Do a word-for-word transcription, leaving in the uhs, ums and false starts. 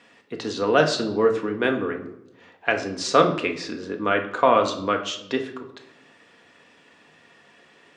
It is a lesson worth remembering, as in some cases it might cause much difficulty.